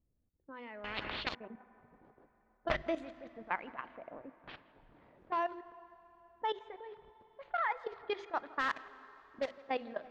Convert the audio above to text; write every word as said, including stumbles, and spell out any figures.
I know, right? Shocking. But this is just a very bad feeling. So, basically, the fact is you've just got the fact that they look